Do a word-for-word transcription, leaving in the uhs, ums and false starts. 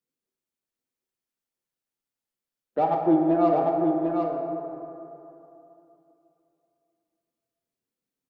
God, we know, God, we know.